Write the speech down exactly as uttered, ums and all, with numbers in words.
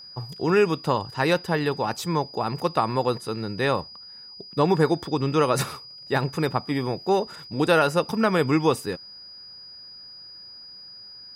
오늘부터 다이어트 하려고 아침 먹고 아무것도 안 먹었었는데요. 너무 배고프고 눈 돌아가서 양푼에 밥 비벼 먹고 모자라서 컵라면에 물 부었어요.